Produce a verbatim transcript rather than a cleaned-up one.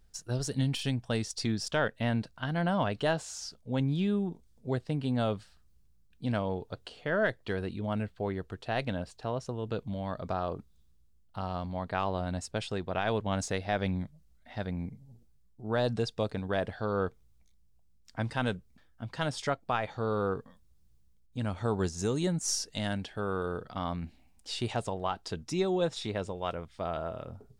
That was an interesting place to start. And I don't know, I guess when you were thinking of, you know, a character that you wanted for your protagonist, tell us a little bit more about uh, Morgalla, and especially what I would want to say, having having read this book and read her, I'm kind of I'm kind of struck by her, you know, her resilience and her. Um, she has a lot to deal with. She has a lot of uh,